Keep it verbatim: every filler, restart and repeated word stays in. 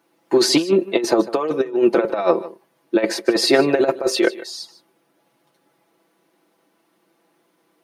Poussin es autor de un tratado, La expresión de las pasiones.